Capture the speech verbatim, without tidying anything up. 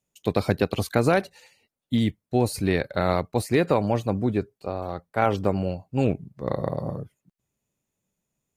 что-то хотят рассказать, и после, после этого можно будет каждому, ну,